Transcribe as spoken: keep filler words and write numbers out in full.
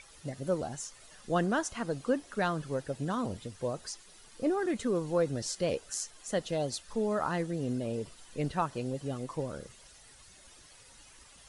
Nevertheless, one must have a good groundwork of knowledge of books in order to avoid mistakes, such as poor Irene made in talking with young Corey.